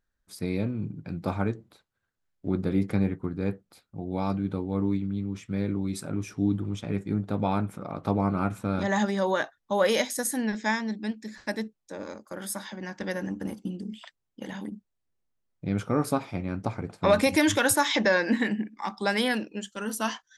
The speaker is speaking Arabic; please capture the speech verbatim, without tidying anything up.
نفسيا، انتحرت. والدليل كان الريكوردات، وقعدوا يدوروا يمين وشمال ويسألوا شهود ومش عارف ايه. وانت طبعا طبعا يا عارفة. لهوي، هو هو ايه احساس ان فعلا البنت خدت آه، قرار صح بانها تبعد عن البني ادمين دول؟ يا لهوي. هي مش قرار صح، يعني انتحرت هو كده كده مش فاهم. قرار صح ده عقلانيا مش قرار صح.